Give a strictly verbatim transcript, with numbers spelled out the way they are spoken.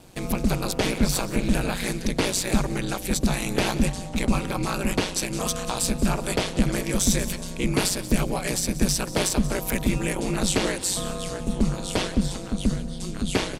Faltan las birras, abrirle a la gente, que se arme la fiesta en grande, que valga madre, se nos hace tarde, ya medio sed, y no es sed de agua, es sed de cerveza, preferible unas Reds.